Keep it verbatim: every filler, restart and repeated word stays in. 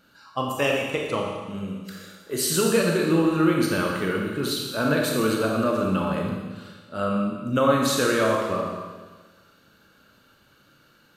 unfairly picked on. Mm. It's all getting a bit Lord of the Rings now, Kieran, because our next story is about another nine. Um, nine Serie A club.